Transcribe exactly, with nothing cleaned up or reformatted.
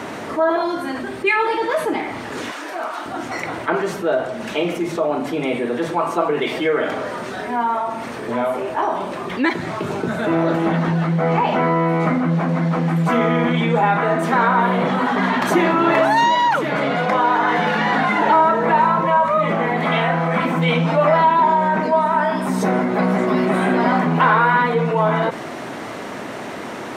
clothes, and you're a really good listener. I'm just the angsty, sullen teenager that just wants somebody to hear him. Oh, you know? I see. Oh. Hey. Do you have the time to listen to me whine about nothing and everything all at once? I am one of